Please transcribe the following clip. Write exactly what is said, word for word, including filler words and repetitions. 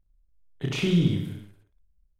achieve,